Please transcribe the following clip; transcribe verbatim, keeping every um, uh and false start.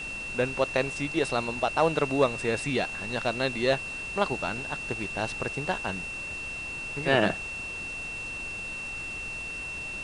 dan potensi dia selama empat tahun terbuang sia-sia hanya karena dia melakukan aktivitas percintaan. Nah,